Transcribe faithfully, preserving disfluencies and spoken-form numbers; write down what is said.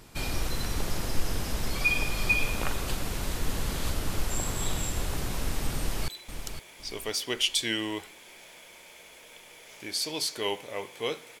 So if I switch to the oscilloscope output,